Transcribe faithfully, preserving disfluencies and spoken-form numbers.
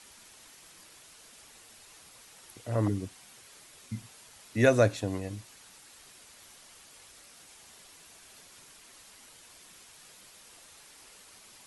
Anladım. Yaz akşamı yani.